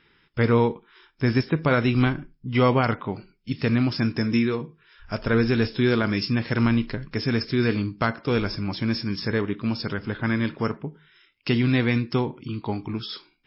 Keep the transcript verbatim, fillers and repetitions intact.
Pero desde este paradigma yo abarco y tenemos entendido a través del estudio de la medicina germánica, que es el estudio del impacto de las emociones en el cerebro y cómo se reflejan en el cuerpo, que hay un evento inconcluso.